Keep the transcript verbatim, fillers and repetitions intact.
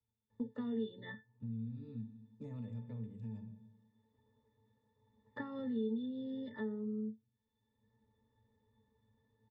เกาหลีนะอืมแนวไหนครับเกาหลีทางนั้นเกาหลีนี่เอ่ม